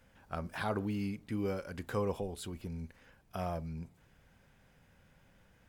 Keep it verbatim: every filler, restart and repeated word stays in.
Um, how do we do a, a Dakota hole so we can um,